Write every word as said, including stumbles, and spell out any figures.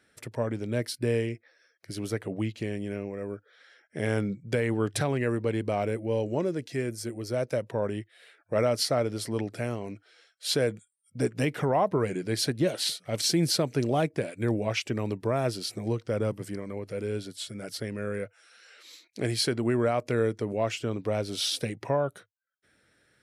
after party the next day because it was like a weekend, you know, whatever. And they were telling everybody about it. Well, one of the kids that was at that party right outside of this little town said that they corroborated. They said, yes, I've seen something like that near Washington on the Brazos. Now look that up if you don't know what that is. It's in that same area. And he said that we were out there at the Washington on the Brazos State Park.